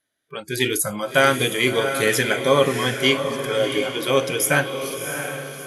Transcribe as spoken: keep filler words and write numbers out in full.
Pronto si lo están matando, yo digo, quédese en la torre un momentico, mientras ayudan los otros, están.